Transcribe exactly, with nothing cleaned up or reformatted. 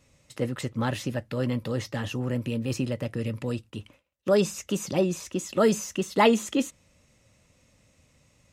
Ystävykset marssivat toinen toistaan suurempien vesilätäköiden poikki. Loiskis, läiskis, loiskis, läiskis.